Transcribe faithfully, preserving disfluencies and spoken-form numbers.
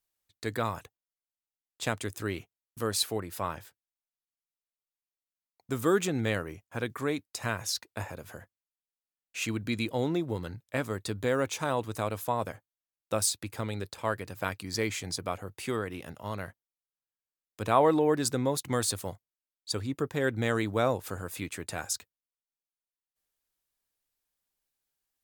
to God. Chapter three, verse forty-five. The Virgin Mary had a great task ahead of her. She would be the only woman ever to bear a child without a father, thus becoming the target of accusations about her purity and honor. But our Lord is the most merciful, so he prepared Mary well for her future task.